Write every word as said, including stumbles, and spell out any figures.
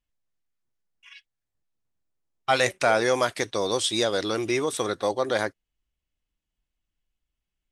Al estadio más que todo, sí, a verlo en vivo, sobre todo cuando es aquí.